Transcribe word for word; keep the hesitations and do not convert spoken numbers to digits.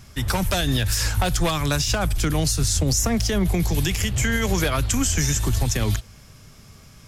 Les campagnes à Thouars, la Chapte lance son cinquième concours d'écriture, ouvert à tous jusqu'au trente et un octobre.